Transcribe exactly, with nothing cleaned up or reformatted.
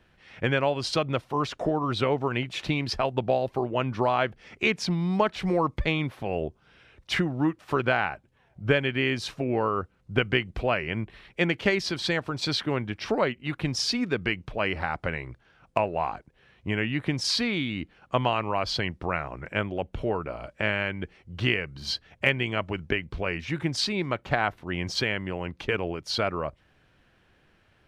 and then all of a sudden the first quarter's over and each team's held the ball for one drive, it's much more painful to root for that than it is for the big play. And in the case of San Francisco and Detroit, you can see the big play happening a lot. You know, you can see Amon-Ra Saint Brown and Laporta and Gibbs ending up with big plays. You can see McCaffrey and Samuel and Kittle, et cetera.